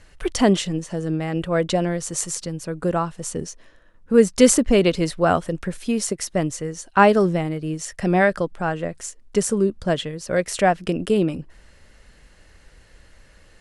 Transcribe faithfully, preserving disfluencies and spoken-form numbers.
Pretensions has a man to our generous assistants or good offices, who has dissipated his wealth in profuse expenses, idle vanities, chimerical projects, dissolute pleasures, or extravagant gaming.